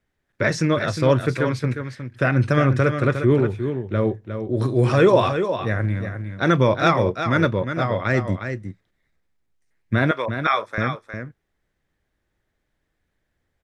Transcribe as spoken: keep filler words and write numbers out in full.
بحس ان هو اصل هو الفكره مثلا فعلا ثمنه ثلاثة آلاف يورو. لو لو وهيقع يعني, يعني انا بوقعه، ما انا بوقعه عادي عادي، ما انا بوقعه فاهم.